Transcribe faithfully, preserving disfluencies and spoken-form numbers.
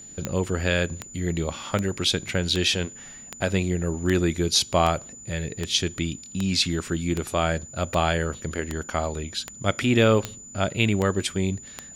an overhead, you're going to do a one hundred percent transition, I think you're in a really good spot, and it should be easier for you to find a buyer compared to your colleagues. My P E T O, uh, anywhere between